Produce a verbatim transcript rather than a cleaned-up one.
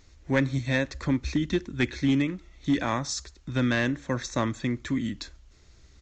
When he had completed the cleaning, he asked the man for something to eat.